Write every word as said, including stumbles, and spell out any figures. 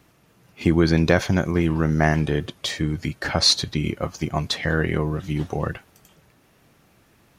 He was indefinitely remanded to the custody of the Ontario Review Board.